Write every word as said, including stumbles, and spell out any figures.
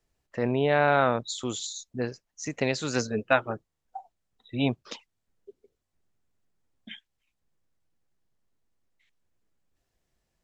Tenía sus, des- sí, tenía sus desventajas. Sí,